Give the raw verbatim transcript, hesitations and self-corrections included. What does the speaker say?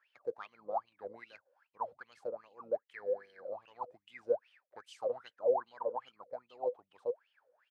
كوكو عامل مواهب جميلة، روحوا كده مثلًا أقول لك و وأهرامات الجيزة، كنت شعور كانت أول مرّة أروح المكان دوّة واتبسطت.